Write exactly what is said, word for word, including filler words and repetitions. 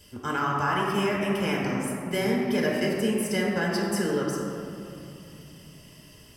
on all body care and candles. Then get a fifteen stem bunch of tulips